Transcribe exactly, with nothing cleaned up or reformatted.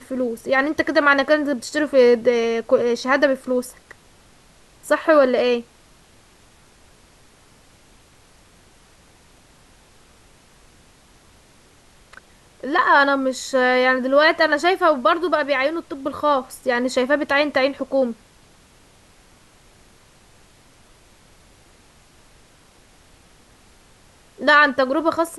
فلوس. يعني انت كده معنى كده انت بتشتري في شهادة بفلوسك، صح ولا ايه؟ لا انا مش يعني دلوقتي انا شايفة برضو بقى بيعينوا الطب الخاص، يعني شايفاه بتعين تعيين حكومي. لا عن تجربة خاصة